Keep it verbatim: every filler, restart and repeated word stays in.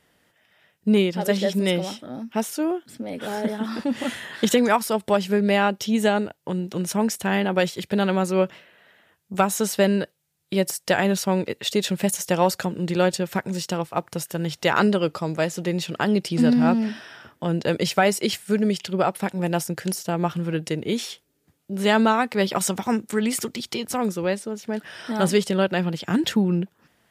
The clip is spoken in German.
Nee, tatsächlich nicht. Gemacht, hast du? Ist mir egal, ja. Ich denke mir auch so oft, boah, ich will mehr teasern und, und Songs teilen, aber ich, ich bin dann immer so, was ist, wenn jetzt der eine Song steht schon fest, dass der rauskommt und die Leute fucken sich darauf ab, dass dann nicht der andere kommt, weißt du, den ich schon angeteasert mhm. habe. Und ähm, ich weiß, ich würde mich drüber abfucken, wenn das ein Künstler machen würde, den ich sehr mag, wäre ich auch so, warum release du dich den Song, so, weißt du, was ich meine? Ja. Das will ich den Leuten einfach nicht antun.